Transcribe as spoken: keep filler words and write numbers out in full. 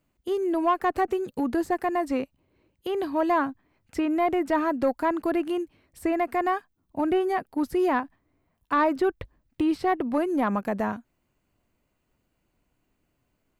ᱤᱧ ᱱᱚᱶᱟ ᱠᱟᱛᱷᱟ ᱛᱮᱧ ᱩᱫᱟᱹᱥ ᱟᱠᱟᱱᱟ ᱡᱮ ᱤᱧ ᱦᱚᱞᱟ ᱪᱮᱱᱱᱟᱭ ᱨᱮ ᱡᱟᱦᱟᱸ ᱫᱳᱠᱟᱱ ᱠᱚᱨᱮᱜᱤᱧ ᱥᱮᱱ ᱟᱠᱟᱱᱟ ᱚᱸᱰᱮ ᱤᱧᱟᱹᱜ ᱠᱩᱥᱤᱭᱟᱜ ᱟᱭᱡᱳᱰ ᱴᱤᱼᱥᱟᱨᱴ ᱵᱟᱹᱧ ᱧᱟᱢ ᱟᱠᱟᱫᱟ ᱾